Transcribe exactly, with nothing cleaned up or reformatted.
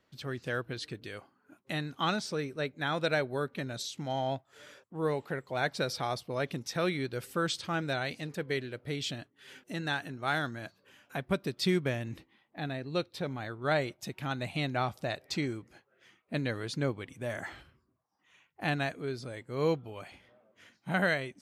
therapists could do. And honestly, like now that I work in a small rural critical access hospital, I can tell you the first time that I intubated a patient in that environment, I put the tube in and I looked to my right to kind of hand off that tube, and there was nobody there. And it was like, oh boy. All right.